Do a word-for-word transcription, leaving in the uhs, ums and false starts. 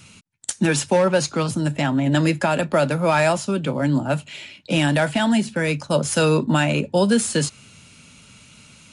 There's four of us girls in the family, and then we've got a brother who I also adore and love, and our family is very close. So my oldest sister